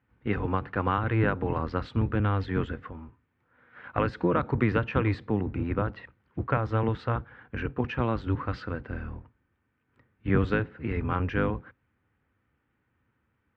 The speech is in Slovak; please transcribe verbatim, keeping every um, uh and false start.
Jeho matka Mária bola zasnúbená s Jozefom. Ale skôr ako by začali spolu bývať, ukázalo sa, že počala z Ducha Svätého. Jozef, jej manžel,